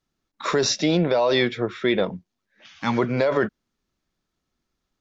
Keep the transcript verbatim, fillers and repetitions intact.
Christine valued her freedom, and would never